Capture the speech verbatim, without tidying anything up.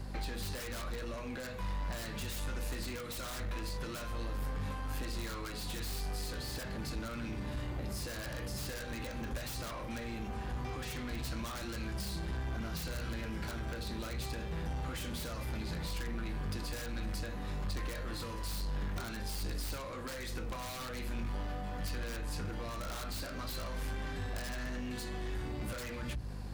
to have stayed out here longer, uh, just for the physio side, because the level of physio is just so second to none, and it's, uh, it's certainly getting the best out of me and pushing me to my limits, and I certainly am the kind of person who likes to push himself and is extremely determined to, to get results, and it's it's sort of raised the bar even to, to the bar that I'd set myself, and very much